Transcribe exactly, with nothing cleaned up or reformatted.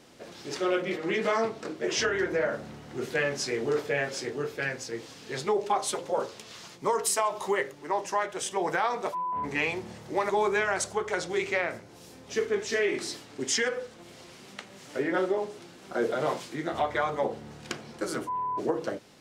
It's going to be a rebound. Make sure you're there. We're fancy, we're fancy, we're fancy. There's no puck support. North-south quick. We don't try to slow down the game. We want to go there as quick as we can. Chip and chase. We chip. Are you going to go? I, I don't. You gonna, okay, I'll go. It doesn't work like